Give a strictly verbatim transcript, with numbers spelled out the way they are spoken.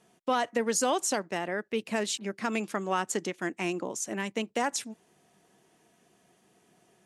but the results are better because you're coming from lots of different angles. And I think that's